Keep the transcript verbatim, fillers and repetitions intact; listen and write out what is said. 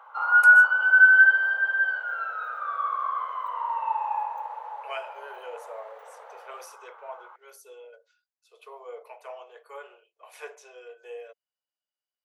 Ouais, oui, ça, ça devrait aussi dépendre de plus, euh, surtout euh, quand tu es en école. En fait, euh, les,